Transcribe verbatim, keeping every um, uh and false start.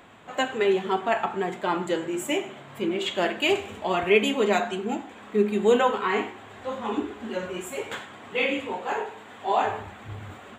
तब तक मैं यहाँ पर अपना काम जल्दी से फिनिश करके और रेडी हो जाती हूँ, क्योंकि वो लोग आए तो हम जल्दी से रेडी होकर और